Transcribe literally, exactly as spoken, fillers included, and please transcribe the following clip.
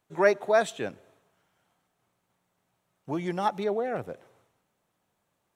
great question. Will you not be aware of it?